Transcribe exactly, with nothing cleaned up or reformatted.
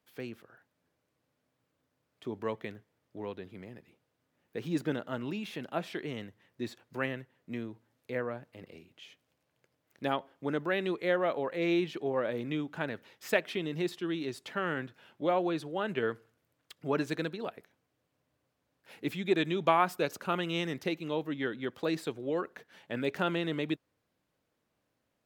favor to a broken world and humanity. That he is going to unleash and usher in this brand new era and age. Now, when a brand new era or age or a new kind of section in history is turned, we always wonder, what is it going to be like? If you get a new boss that's coming in and taking over your, your place of work, and they come in and maybe